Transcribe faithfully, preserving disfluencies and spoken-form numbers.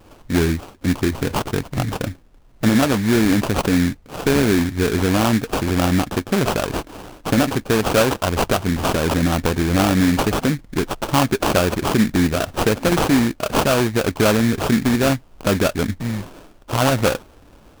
really research circulation. And another really interesting theory that is around it is around natural killer cells. So natural killer cells are the scavenger cells in our body, in our immune system, that target cells that shouldn't be there. So if they see cells that are growing that shouldn't be there, they'll get them. Mm. However,